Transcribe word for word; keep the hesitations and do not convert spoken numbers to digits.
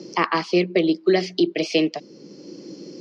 a hacer películas y presenta